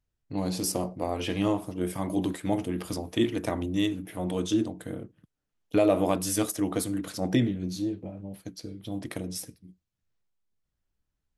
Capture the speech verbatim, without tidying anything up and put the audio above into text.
Ouais, c'est ça. Bah, j'ai rien. Enfin, je devais faire un gros document que je dois lui présenter. Je l'ai terminé depuis vendredi. Donc euh, là, l'avoir à dix heures, c'était l'occasion de lui présenter. Mais il me dit, bah, non, en fait, euh, viens, on décale à dix-sept heures.